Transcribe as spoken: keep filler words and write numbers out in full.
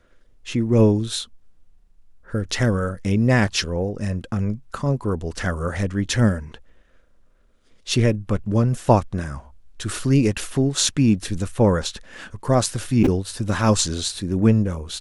She rose. Her terror, a natural and unconquerable terror, had returned. She had but one thought now, to flee at full speed through the forest, across the fields, to the houses, to the windows,